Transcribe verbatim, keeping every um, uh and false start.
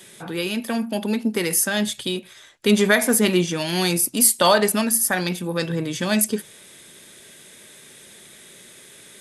E aí entra um ponto muito interessante que tem diversas religiões, histórias, não necessariamente envolvendo religiões, que